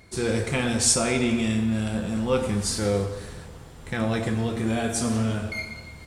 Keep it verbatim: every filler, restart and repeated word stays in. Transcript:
It's kind of sighting and, uh, and looking, so kind of liking the look of that, so I'm going to